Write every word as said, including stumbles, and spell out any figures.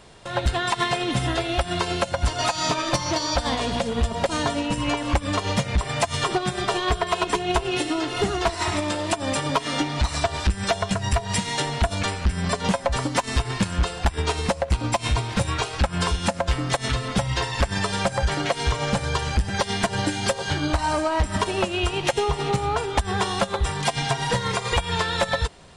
Bangkai sayang, bangkai sudah paling, bangkai dibutuhkan. Lawas itu